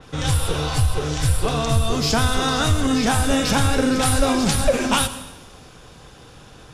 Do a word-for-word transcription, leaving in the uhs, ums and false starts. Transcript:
شمشر کربلا